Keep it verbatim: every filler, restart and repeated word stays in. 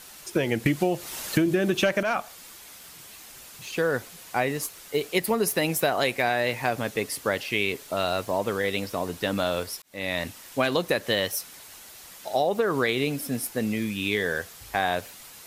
thing, and people tuned in to check it out. Sure. I just, it, it's one of those things that, like, I have my big spreadsheet of all the ratings and all the demos. And when I looked at this, all their ratings since the new year have